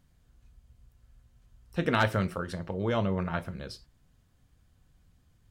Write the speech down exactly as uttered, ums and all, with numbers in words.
Take an iPhone, for example. We all know what an iPhone is.